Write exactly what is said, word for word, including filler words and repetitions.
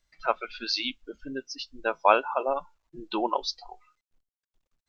Die Tafel für sie befindet sich in der Walhalla in Donaustauf.